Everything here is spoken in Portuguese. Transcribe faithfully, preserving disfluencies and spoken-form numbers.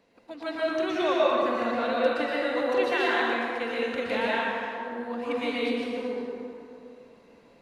Comprando outro jogo, por exemplo, agora eu quero outro Jaga, querer pegar o remake do